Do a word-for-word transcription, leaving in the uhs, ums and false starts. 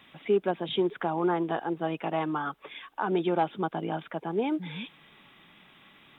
simples així que un any de, ens dedicarem a, a millorar els materials que tenim. Mm-hmm.